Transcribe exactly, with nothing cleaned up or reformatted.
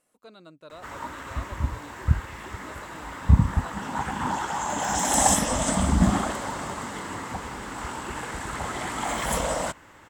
ನಂತರ